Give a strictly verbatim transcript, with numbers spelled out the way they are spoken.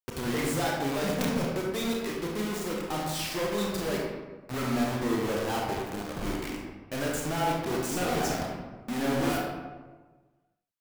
Exactly. Like the thing, the thing is, like, I'm struggling to like remember what happened in the movie, and that's not a good sign. You know, not